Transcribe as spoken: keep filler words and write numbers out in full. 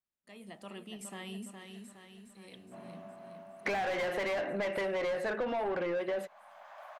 calles la Torre Pisa y Claro, ya sería, me tendería a ser como aburrido ya